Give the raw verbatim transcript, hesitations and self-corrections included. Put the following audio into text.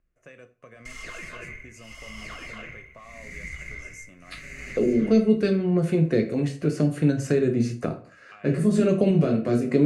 carteira de pagamento que as pessoas utilizam como, como PayPal e essas coisas assim, não é? O Revolut é uma fintech, é uma instituição financeira digital, que funciona como banco, basicamente.